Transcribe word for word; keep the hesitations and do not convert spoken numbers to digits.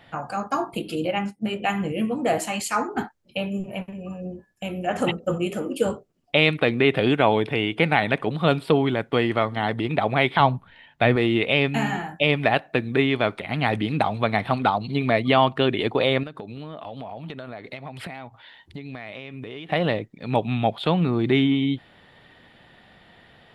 tàu cao tốc thì chị đang đang nghĩ đến vấn đề say sóng nè. Em em em đã từng từng đi thử chưa? Em từng đi thử rồi, thì cái này nó cũng hên xui là tùy vào ngày biển động hay không. Tại vì em À, em đã từng đi vào cả ngày biển động và ngày không động, nhưng mà do cơ địa của em nó cũng ổn ổn cho nên là em không sao. Nhưng mà em để ý thấy là một một số người đi